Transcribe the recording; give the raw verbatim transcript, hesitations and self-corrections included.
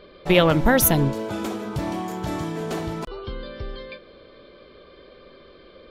feel in person.